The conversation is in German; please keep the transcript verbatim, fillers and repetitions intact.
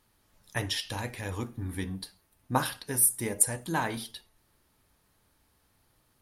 Ein starker Rückenwind macht es derzeit leicht.